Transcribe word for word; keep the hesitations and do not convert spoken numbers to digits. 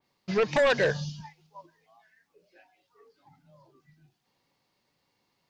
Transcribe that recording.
reporter